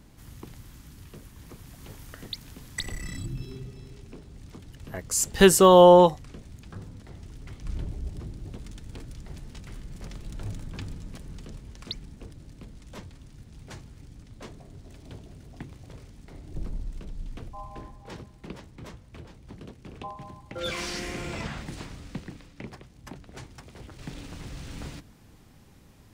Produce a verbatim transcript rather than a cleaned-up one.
X-Pizzle.